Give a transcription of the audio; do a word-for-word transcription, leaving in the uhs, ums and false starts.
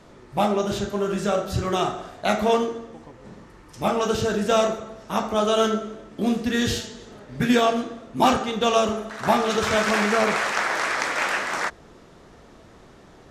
বাংলাদেশে কোনো রিজার্ভ ছিল না। এখন বাংলাদেশের রিজার্ভ আপনারা জানেন উনত্রিশ বিলিয়ন মার্কিন ডলার বাংলাদেশে এখন রিজার্ভ।